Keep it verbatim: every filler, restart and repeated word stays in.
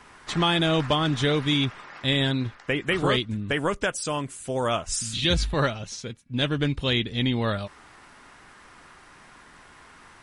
Chimino, Bon Jovi, and they they Creighton. wrote they wrote that song for us, just for us. It's never been played anywhere else.